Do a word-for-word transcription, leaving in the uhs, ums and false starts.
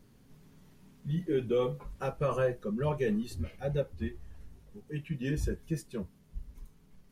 L'I E D O M apparaît comme l'organisme adapté pour étudier cette question.